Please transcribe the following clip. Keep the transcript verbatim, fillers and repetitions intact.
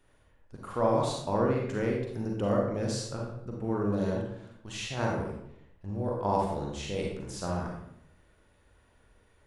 The cross, already draped in the dark mists of the borderland, was shadowy and more awful in shape and sign.